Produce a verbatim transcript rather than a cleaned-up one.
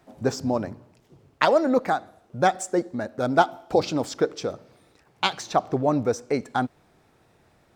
this morning. I want to look at that statement and that portion of scripture, Acts chapter one, verse eight. And